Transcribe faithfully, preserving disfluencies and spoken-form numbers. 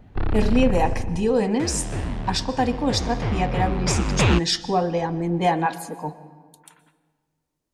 Erliebeak dioenez, askotariko estrategiak erabili zituzten eskualdea mendean hartzeko.